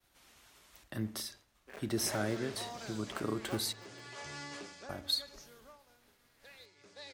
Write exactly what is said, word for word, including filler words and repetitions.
And he decided he would go to see tribes.